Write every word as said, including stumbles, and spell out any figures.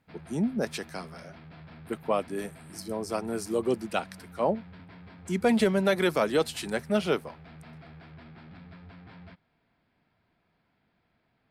inne ciekawe wykłady związane z logodydaktyką i będziemy nagrywali odcinek na żywo.